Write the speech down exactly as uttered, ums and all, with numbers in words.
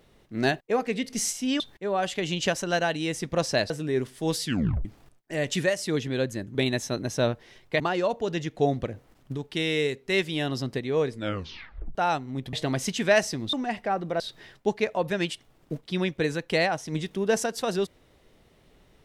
né? Eu acredito que se... Eu acho que a gente aceleraria esse processo. Se o brasileiro fosse... É, tivesse hoje, melhor dizendo, bem nessa... nessa maior poder de compra do que teve em anos anteriores, não tá muito questão, mas se tivéssemos no mercado brasileiro, porque, obviamente, o que uma empresa quer, acima de tudo, é satisfazer os